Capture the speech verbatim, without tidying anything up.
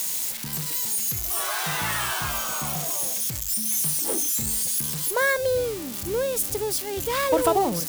¡Mami! ¡Nuestros regalos! Por favor,